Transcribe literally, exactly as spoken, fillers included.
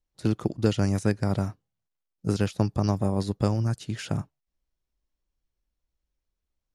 tylko uderzenia zegara. Zresztą panowała zupełna cisza.